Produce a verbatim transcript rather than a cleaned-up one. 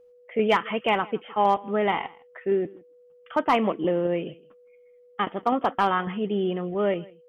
คืออยากให้แกรับผิดชอบด้วยแหละคือเข้าใจหมดเลยอาจจะต้องจัดตารางให้ดีนะเว้ย